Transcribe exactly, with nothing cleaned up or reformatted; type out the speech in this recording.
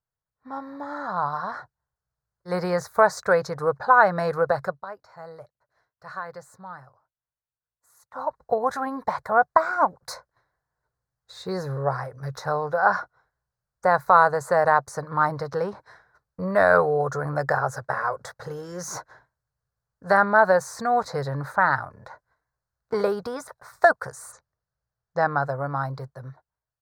"Mamma?" Lydia's frustrated reply made Rebecca bite her lip to hide a smile. "Stop ordering Becca about." "She's right, Matilda," their father said absent-mindedly. "No ordering the girls about, please." Their mother snorted and frowned. "Ladies, focus," their mother reminded them.